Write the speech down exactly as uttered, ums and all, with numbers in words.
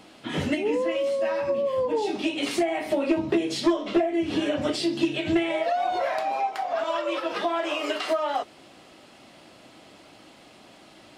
Niggas ain't stop me. What you getting sad for? Your bitch look better here. What you getting mad for? I don't even party in the club.